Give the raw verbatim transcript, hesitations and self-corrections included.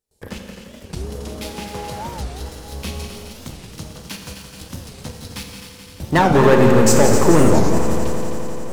Now we're ready to install the cooling block.